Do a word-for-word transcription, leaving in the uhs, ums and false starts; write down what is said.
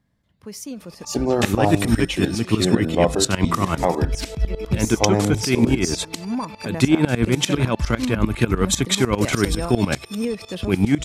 Later convicted Nicholas Reekie of the same crime, and it took fifteen years. A D N A eventually helped track down the killer of six-year-old Teresa Cormack. When new